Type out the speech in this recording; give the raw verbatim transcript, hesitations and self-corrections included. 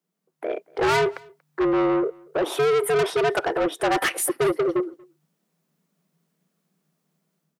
で、あの、休日の昼とかでも人がたくさんいる。